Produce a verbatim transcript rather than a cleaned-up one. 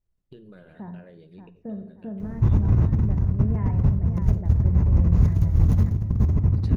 ขึ้นมาค่ะอะไรอย่างนี้ค่ะเป็นส่วนต้นนะครับส่วนมากเนาะแบบนิยายสมัยนี้จะแบบเป็นเองค่ะใช่